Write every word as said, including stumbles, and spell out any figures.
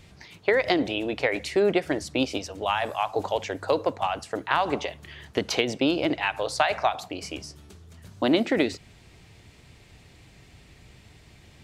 Here at M D, we carry two different species of live aquaculture copepods from Algagen, the Tisbe and Apocyclops species. When introduced